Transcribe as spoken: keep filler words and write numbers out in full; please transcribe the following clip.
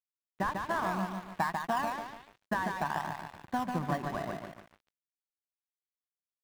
dot com backslash sci-fi, spelled the right way.